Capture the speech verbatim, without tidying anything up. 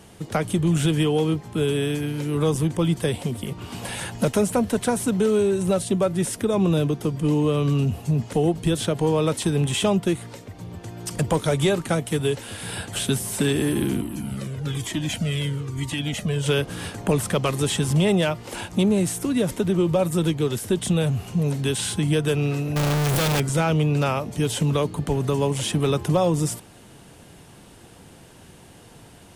Taki był żywiołowy y, rozwój Politechniki. Natomiast tamte czasy były znacznie bardziej skromne, bo to była um, po, pierwsza połowa lat siedemdziesiątych. Epoka Gierka, kiedy wszyscy y, liczyliśmy i widzieliśmy, że Polska bardzo się zmienia. Niemniej studia wtedy były bardzo rygorystyczne, gdyż jeden ten egzamin na pierwszym roku powodował, że się wylatywało ze studiów.